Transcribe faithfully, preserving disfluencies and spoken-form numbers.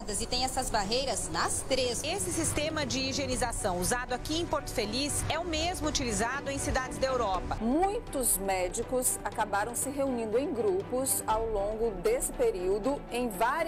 e tem essas barreiras nas três. Esse sistema de higienização usado aqui em Porto Feliz é o mesmo utilizado em cidades da Europa. Muitos médicos acabaram se reunindo em grupos ao longo desse período em várias